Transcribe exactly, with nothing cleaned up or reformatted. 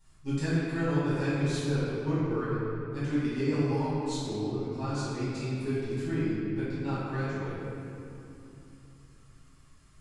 Lieutenant Colonel Nathaniel Smith of Woodbury entered the Yale Law School in the class of eighteen fifty-three, but did not graduate.